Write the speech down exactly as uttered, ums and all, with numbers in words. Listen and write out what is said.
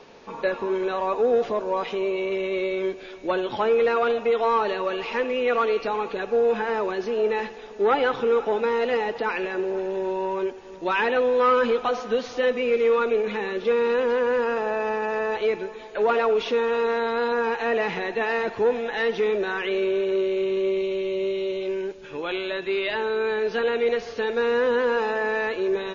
ربكم لرؤوف رحيم والخيل والبغال والحمير لتركبوها وزينة ويخلق ما لا تعلمون وعلى الله قصد السبيل ومنها جائر ولو شاء لهداكم أجمعين هو الذي أنزل من السماء ماء